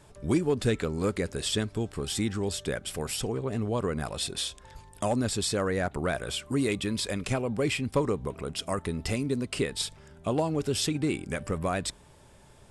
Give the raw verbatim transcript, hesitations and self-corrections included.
We will take a look at the simple procedural steps for soil and water analysis. All necessary apparatus, reagents, and calibration photo booklets are contained in the kits, along with a C D that provides